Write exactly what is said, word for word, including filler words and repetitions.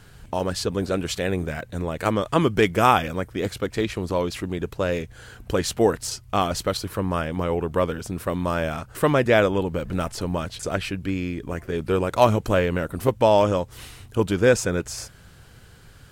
all my siblings understanding that, and like I'm a I'm a big guy, and like the expectation was always for me to play play sports, uh, especially from my, my older brothers and from my uh, from my dad a little bit, but not so much. So I should be like they they're like, oh, he'll play American football, he'll he'll do this, and it's